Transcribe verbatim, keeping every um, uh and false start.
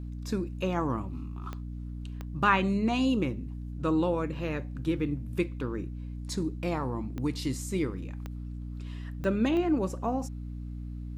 to Aram. By Naaman, the Lord had given victory to Aram, which is Syria. The man was also